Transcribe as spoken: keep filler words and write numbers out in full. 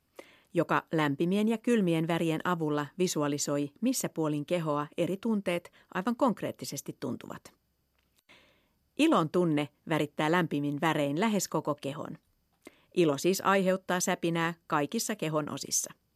joka lämpimien ja kylmien värien avulla visualisoi, missä puolin kehoa eri tunteet aivan konkreettisesti tuntuvat. Ilon tunne värittää lämpimin värein lähes koko kehon. Ilo siis aiheuttaa säpinää kaikissa kehon osissa.